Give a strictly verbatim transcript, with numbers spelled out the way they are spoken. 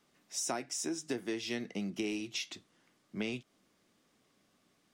Sykes's division engaged Major